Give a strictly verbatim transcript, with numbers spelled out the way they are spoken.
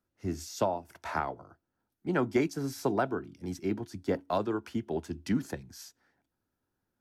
his soft power. You know, Gates is a celebrity, and he's able to get other people to do things.